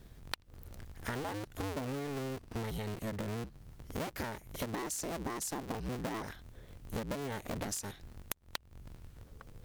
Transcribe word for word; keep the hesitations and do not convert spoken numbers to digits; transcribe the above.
Alam mbɔhinu mahen edonu yaka ebasa ebasa bohuda yebenya edasa